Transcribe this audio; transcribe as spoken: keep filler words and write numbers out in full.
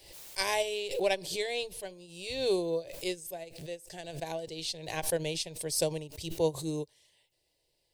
I, what I'm hearing from you is like this kind of validation and affirmation for so many people who